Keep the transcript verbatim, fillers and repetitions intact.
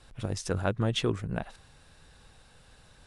but I still had my children left.